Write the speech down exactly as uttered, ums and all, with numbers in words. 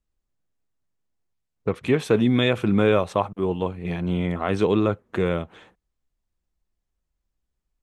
تفكير سليم مية في المية يا صاحبي، والله يعني عايز اقول لك